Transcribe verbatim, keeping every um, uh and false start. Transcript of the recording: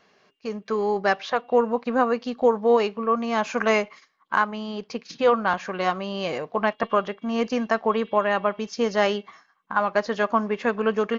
কিন্তু ব্যবসা করব কিভাবে কি করব এগুলো নিয়ে আসলে আমি ঠিক শিওর না। আসলে আমি কোনো একটা প্রজেক্ট নিয়ে চিন্তা করি, পরে আবার পিছিয়ে যাই। আমার কাছে যখন বিষয়গুলো জটিল